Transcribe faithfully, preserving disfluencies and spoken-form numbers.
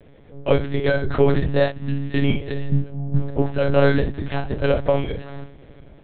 Audio recording that deleted. Also known as the caterpillar fungus.